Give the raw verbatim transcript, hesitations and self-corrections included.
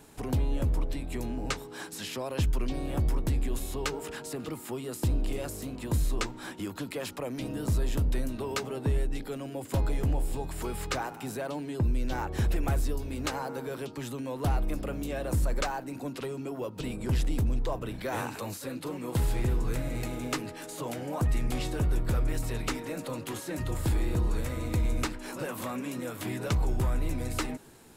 Por mim é por ti que eu morro. Se choras por mim é por ti que eu sofro. Sempre foi assim que é assim que eu sou. E o que queres para mim desejo-te em dobro. Dei a dica no meu foco e o meu fogo foi focado. Quiseram me eliminar, vem mais eliminado. Agarrei pois do meu lado quem para mim era sagrado. Encontrei o meu abrigo e hoje digo muito obrigado. Então sente o meu feeling. Sou um otimista de cabeça erguida. Então tu sente o feeling. Leva a minha vida com o ânimo em cima.